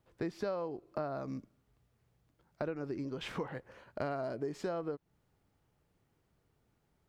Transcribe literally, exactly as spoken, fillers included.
They sell, um, I don't know the English for it. Uh, they sell the